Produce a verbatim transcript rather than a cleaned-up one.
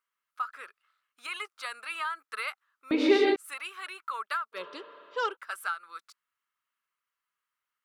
فخر ییٚلہِ چندریان ترٛےٚ مشن سری ہری کوٹا پٮ۪ٹھٕ ہیوٚر کھسان وُچھ